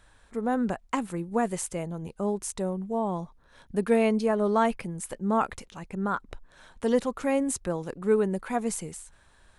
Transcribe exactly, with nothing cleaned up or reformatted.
Remember every weather stain on the old stone wall, the grey and yellow lichens that marked it like a map, the little crane spill that grew in the crevices.